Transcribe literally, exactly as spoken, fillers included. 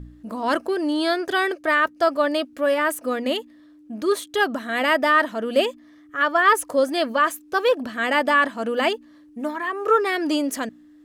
घरको नियन्त्रण प्राप्त गर्ने प्रयास गर्ने दुष्ट भाँडादारहरूले आवास खोज्ने वास्तविक भाँडादारहरूलाई नराम्रो नाम दिन्छन्।